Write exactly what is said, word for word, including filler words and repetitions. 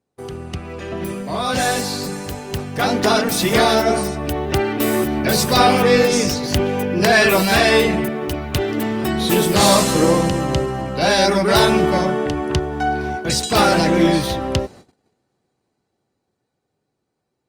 Oles, cantar cigarros, esclavis, neronei, cisnofro, terro blanco, espada gris.